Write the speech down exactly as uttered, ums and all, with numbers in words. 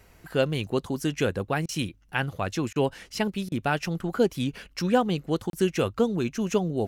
和美国投资者的关系。安华就说，相比以巴冲突课题，主要美国投资者更为注重我